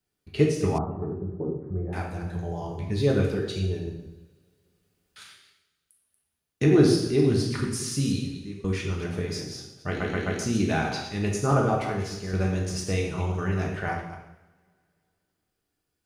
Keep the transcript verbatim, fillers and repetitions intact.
kids to watch it, it was important for me to have them come along because, yeah, they're thirteen and it was it was you could see the emotion on their faces, right? You could see that, and it's not about trying to scare them into staying home or any of that crap.